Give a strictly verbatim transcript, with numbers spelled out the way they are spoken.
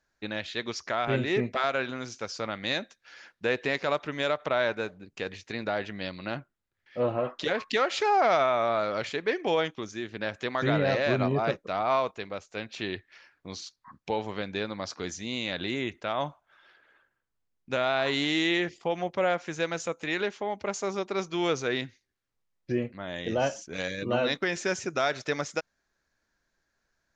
né? Chega os carros Sim, ali, sim. para ali nos estacionamentos, daí tem aquela primeira praia da- que é de Trindade mesmo, né? Aham. Que, eu- que eu achei, achei bem boa, inclusive, né? Tem uma Sim, é galera lá e bonita. tal, tem bastante uns povo vendendo umas coisinhas ali e tal. Daí fomos para, fizemos essa trilha e fomos para essas outras duas aí. Sim. E lá, Mas é, não lá, nem conhecia a cidade. Tem uma cidade